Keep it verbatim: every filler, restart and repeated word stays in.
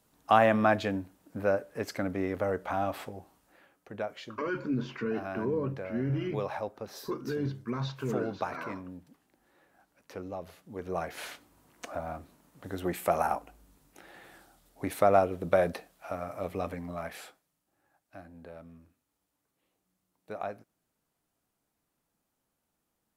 I imagine that it's going to be a very powerful production. Open the straight and, door, Judy. Uh, will help us Put to these fall back out. in to love with life, uh, because we fell out. We fell out of the bed uh, of loving life, and um, I.